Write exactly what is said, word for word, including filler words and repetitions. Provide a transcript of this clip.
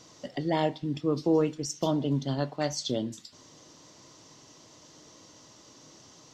allowed him to avoid responding to her question.